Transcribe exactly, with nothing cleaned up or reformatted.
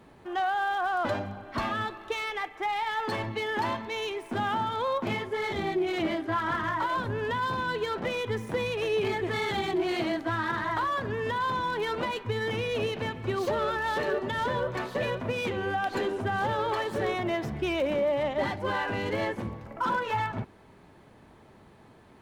No, how can I tell if he loved me so? Is it in his eyes? Oh no, you'll be deceived. Is it in his eyes? Oh no, he'll make believe if you wanna know if he loves you so. It's in his kiss. That's where it is. Oh yeah.